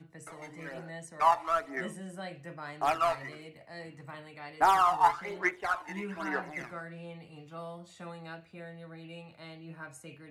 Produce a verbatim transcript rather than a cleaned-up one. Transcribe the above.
facilitating yeah. this, or not like you. This is like divinely guided, uh, divinely guided now, situation. I reach out to you have the guardian angel showing up here in your reading, and you have sacred